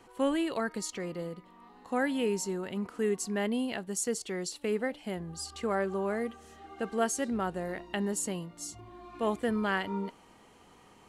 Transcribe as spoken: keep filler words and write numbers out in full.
Fully orchestrated, Cor Jesu includes many of the sisters' favorite hymns to our Lord, the Blessed Mother, and the saints, both in Latin